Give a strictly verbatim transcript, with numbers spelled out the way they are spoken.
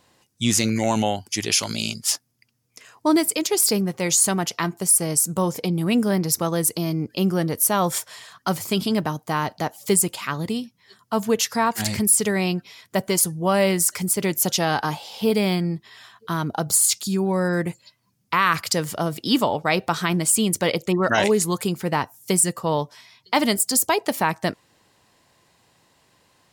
using normal judicial means. Well, and it's interesting that there's so much emphasis both in New England as well as in England itself of thinking about that, that physicality of witchcraft, right. considering that this was considered such a, a hidden, um, obscured act of, of evil, right, behind the scenes. But if they were right. always looking for that physical evidence, despite the fact that